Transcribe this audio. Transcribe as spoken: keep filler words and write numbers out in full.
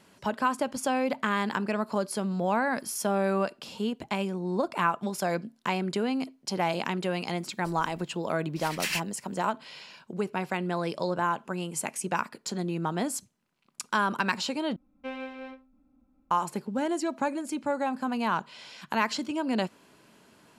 podcast episode, and I'm going to record some more, so keep a lookout. Also, I am doing today, I'm doing an Instagram live, which will already be done by the time this comes out, with my friend Millie, all about bringing sexy back to the new mamas. Um, I'm actually going to ask, like, when is your pregnancy program coming out? And I actually think I'm going to